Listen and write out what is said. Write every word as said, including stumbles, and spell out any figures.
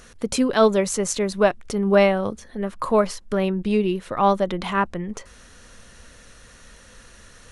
The two elder sisters wept and wailed, and of course blamed Beauty for all that had happened.